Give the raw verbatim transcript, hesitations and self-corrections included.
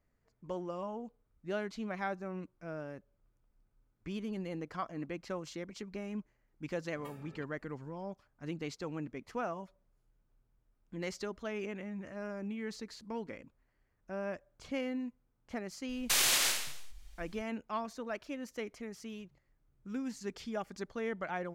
below the other team. I have them uh, beating in, in the in the Big twelve championship game because they have a weaker record overall. I think they still win the Big twelve, and they still play in in uh, New Year's Six bowl game. Uh, ten Tennessee. Again, also like Kansas State, Tennessee loses a key offensive player, but I don't